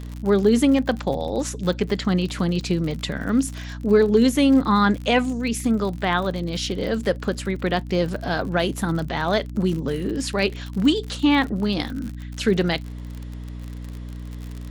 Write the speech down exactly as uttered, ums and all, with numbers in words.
We're losing at the polls. Look at the twenty twenty-two midterms. We're losing on every single ballot initiative that puts reproductive uh, rights on the ballot. We lose, right? We can't win through domestic